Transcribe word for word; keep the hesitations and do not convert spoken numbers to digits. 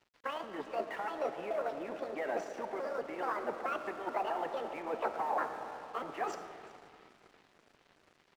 Is the time of year when you can get a super deal on the practical but elegant view of your car. And just